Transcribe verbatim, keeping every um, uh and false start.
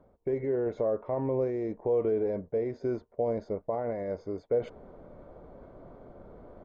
figures are commonly quoted in basis points in finance, especially